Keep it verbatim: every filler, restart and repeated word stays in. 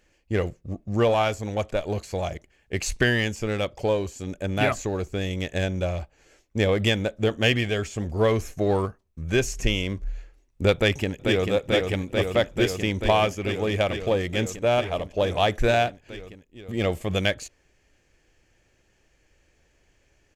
you know, r- realizing what that looks like, experiencing it up close and, and that yeah. sort of thing. And, uh, you know, again, there, maybe there's some growth for this team that they can, they you know, can, that, that can they, affect they, this they, team they, positively, they, how to play they, against they, that, they, how to play they, like that, they can, you know, for the next